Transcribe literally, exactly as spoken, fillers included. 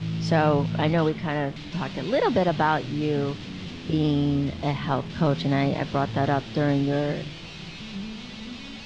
So I know we kind of talked a little bit about you being a health coach, and I, I brought that up during your